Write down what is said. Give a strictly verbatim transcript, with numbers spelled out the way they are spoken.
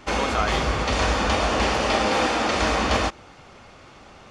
多仔。